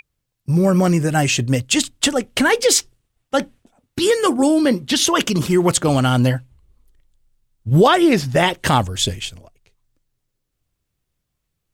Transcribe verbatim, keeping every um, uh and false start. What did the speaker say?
more money than I should admit. Just to like, can I just like be in the room and just so I can hear what's going on there? What is that conversation like?